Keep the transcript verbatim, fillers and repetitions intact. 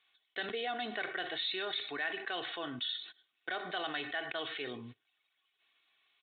També hi ha una interpretació esporàdica al fons, prop de la meitat del film.